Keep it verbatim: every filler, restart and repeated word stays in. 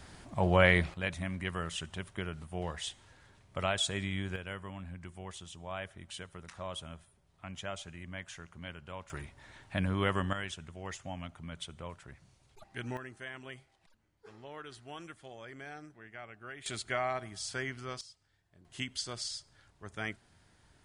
away, let him give her a certificate of divorce. But I say to you that everyone who divorces a wife, except for the cause of unchastity, makes her commit adultery. And whoever marries a divorced woman commits adultery. Good morning, family. The Lord is wonderful. Amen. We got a gracious God. He saves us and keeps us. We're thankful.